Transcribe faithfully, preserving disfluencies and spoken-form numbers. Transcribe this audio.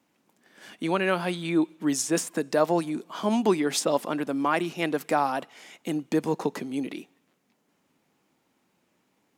You want to know how you resist the devil? You humble yourself under the mighty hand of God in biblical community.